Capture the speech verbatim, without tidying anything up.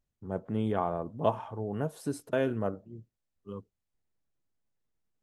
مبنية على البحر ونفس ستايل مالديف.